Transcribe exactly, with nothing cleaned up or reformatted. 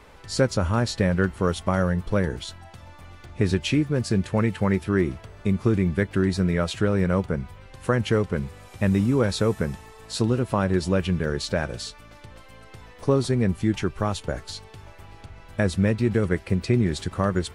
sets a high standard for aspiring players. His achievements in twenty twenty-three, including victories in the Australian Open, French Open, and the U S Open, solidified his legendary status. Closing and future prospects. As Medjedovic continues to carve his